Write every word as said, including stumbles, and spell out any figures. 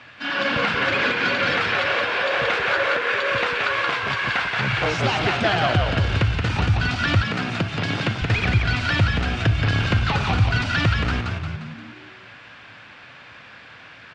Slack it down.